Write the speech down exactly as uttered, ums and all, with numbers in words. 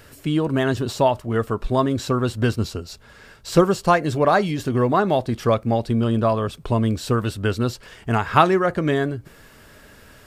field management software for plumbing service businesses. ServiceTitan is what I use to grow my multi-truck, multi-million dollar plumbing service business, and I highly recommend